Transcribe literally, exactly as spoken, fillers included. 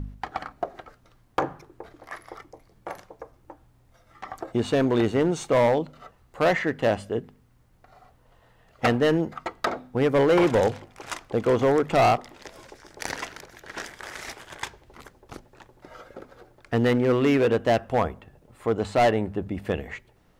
The assembly is installed, pressure tested, and then we have a label that goes over top, and then you'll leave it at that point for the siding to be finished.